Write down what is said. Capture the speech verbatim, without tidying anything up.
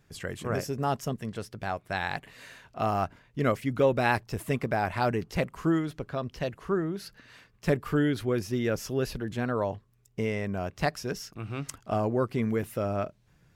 administration. Right. This is not something just about that. Uh, you know, if you go back to think about how did Ted Cruz become Ted Cruz, Ted Cruz was the uh, Solicitor General in uh, Texas, mm-hmm. uh, working with uh,